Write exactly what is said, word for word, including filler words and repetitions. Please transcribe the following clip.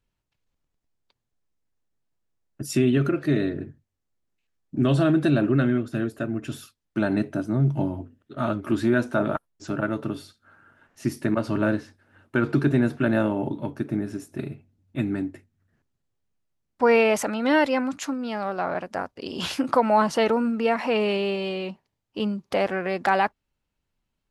Sí, yo creo que no solamente en la Luna, a mí me gustaría visitar muchos planetas, ¿no? O ah, inclusive hasta explorar otros sistemas solares. Pero tú qué tienes planeado o, o qué tienes este en mente. Pues a mí me daría mucho miedo, la verdad, y como hacer un viaje intergaláctico